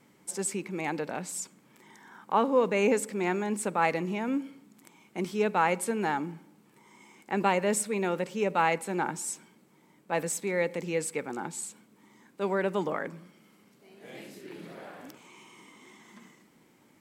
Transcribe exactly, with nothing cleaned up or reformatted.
as he commanded us. All who obey his commandments abide in him, and he abides in them. And by this we know that he abides in us, by the Spirit that he has given us. The word of the Lord.